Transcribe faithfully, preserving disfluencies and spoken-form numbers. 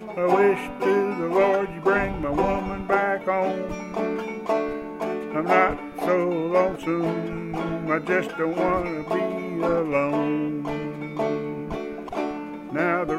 I wish to the Lord you bring my woman back home. I'm not so lonesome, I just don't want to be alone. Now the